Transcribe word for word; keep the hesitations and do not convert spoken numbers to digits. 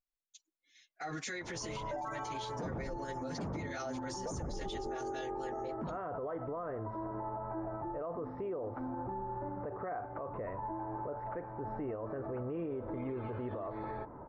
Arbitrary precision implementations are available in most computer algebra systems, such as mathematical and maybe. Ah, the light blinds. It also seals. The crap. Okay. Let's fix the seal, since we need to use the debuff.